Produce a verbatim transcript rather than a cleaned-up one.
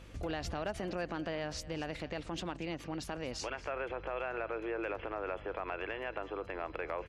Hasta ahora, centro de pantallas de la D G T, Alfonso Martínez. Buenas tardes. Buenas tardes. Hasta ahora en la red vial de la zona de la Sierra Madrileña tan solo tengan precaución